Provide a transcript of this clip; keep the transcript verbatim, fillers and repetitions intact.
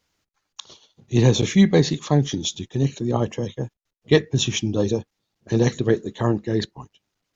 It has a few basic functions to connect to the eye tracker, get position data, and activate the current gaze point.